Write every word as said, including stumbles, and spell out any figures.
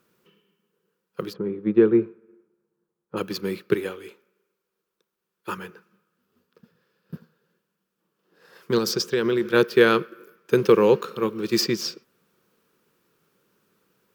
Aby sme ich videli, aby sme ich prijali. Amen. Milé sestry a milí bratia, tento rok, rok dvetisíc